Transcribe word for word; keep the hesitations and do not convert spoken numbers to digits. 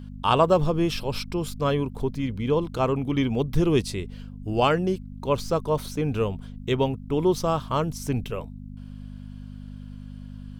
আলাদাভাবে ষষ্ঠ স্নায়ুর ক্ষতির বিরল কারণগুলির মধ্যে রয়েছে ওয়ার্নিক কর্স্যাকফ সিনড্রোম এবং টোলোসা হান্ট সিনড্রোম।